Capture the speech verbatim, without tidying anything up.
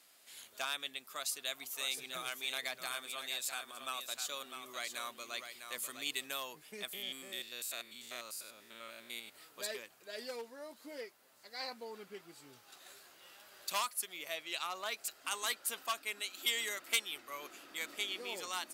Diamond encrusted everything, you know what I mean? I got diamonds on the inside of my mouth. I'd show them to you right now, but like, they're for me to know, and for you to just uh, be jealous, you know what I mean? What's now, good? Now, yo, real quick, I got a bone to pick with you. Talk to me, Heavy. I like to, I like to fucking hear your opinion, bro. Your opinion yo, means a lot to